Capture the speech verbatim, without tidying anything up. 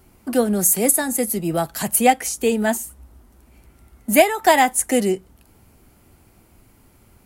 農業の生産設備は活躍しています。ゼロから作る